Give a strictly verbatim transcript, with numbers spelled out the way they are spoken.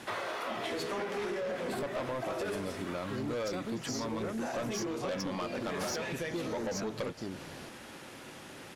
Serta Bapak bilang enggak, itu cuma menghidupkan dan mematikan listrik toko komputer.